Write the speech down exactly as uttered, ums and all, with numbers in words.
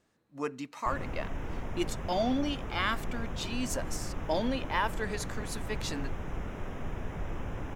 would depart again. It's only after Jesus, only after his crucifixion, that